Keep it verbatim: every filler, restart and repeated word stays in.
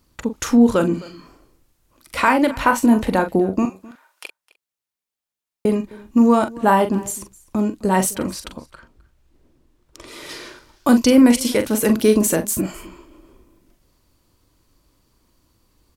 Strukturen, keine passenden Pädagogen, nur Leidens- und Leistungsdruck. Und dem möchte ich etwas entgegensetzen.